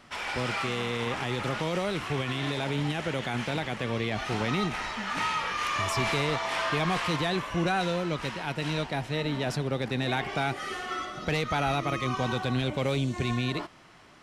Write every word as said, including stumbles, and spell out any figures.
porque hay otro coro, el juvenil de la Viña, pero canta en la categoría juvenil. Así que digamos que ya el jurado lo que ha tenido que hacer, y ya seguro que tiene el acta preparada para que en cuanto termine el coro imprimir